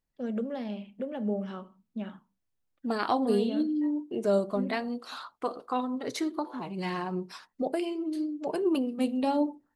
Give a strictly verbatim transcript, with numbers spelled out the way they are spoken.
Thôi đúng là đúng là buồn thật nhở. Mà ông Ơi ấy giờ. giờ Ừ. còn đang vợ con nữa chứ có phải là mỗi mỗi mình mình đâu.